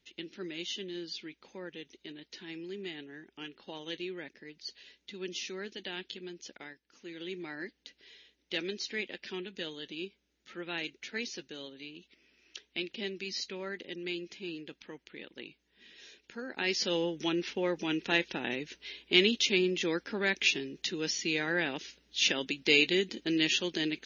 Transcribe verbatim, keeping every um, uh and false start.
Information is recorded in a timely manner on quality records to ensure the documents are clearly marked, demonstrate accountability, provide traceability, and can be stored and maintained appropriately. Per I S O one four one five five, any change or correction to a C R F shall be dated, initialed, and